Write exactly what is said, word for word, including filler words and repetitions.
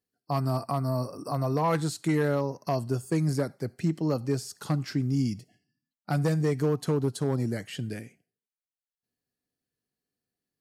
on a on a on a larger scale of the things that the people of this country need, and then they go toe to toe on election day.